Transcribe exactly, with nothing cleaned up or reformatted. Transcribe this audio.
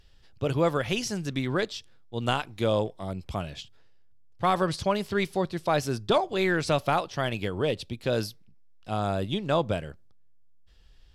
but whoever hastens to be rich will not go unpunished. Proverbs twenty-three, four through five says, don't wear yourself out trying to get rich because uh, you know better.